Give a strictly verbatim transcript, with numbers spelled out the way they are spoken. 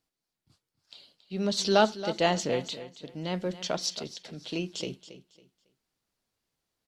You must love the desert, but never trust it completely.